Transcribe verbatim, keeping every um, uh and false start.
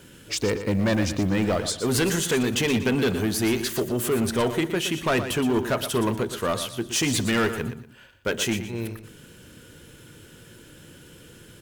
that and manage them egos. It was interesting that Jenny Bindon, who's the ex-Football Ferns goalkeeper, she played two World Cups, two Olympics for us, but she's American, but she